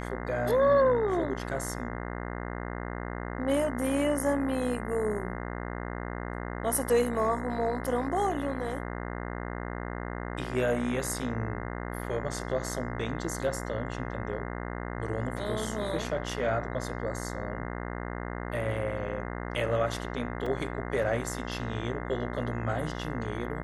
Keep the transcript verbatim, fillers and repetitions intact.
jogar um jogo de cassino. Meu Deus, amigo. Nossa, teu irmão arrumou um trambolho, né? E aí, assim, foi uma situação bem desgastante, entendeu? Bruno ficou uhum. super chateado com a situação. É, ela, eu acho que tentou recuperar esse dinheiro, colocando mais dinheiro